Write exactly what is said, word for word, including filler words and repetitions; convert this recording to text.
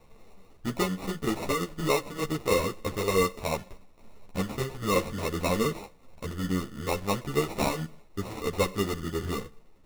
일단 그 시간에 나중에 됐어요. 제가 tab. Manche Nationen haben alles, also die Nationen haben das dann, das ist das, was wir hier.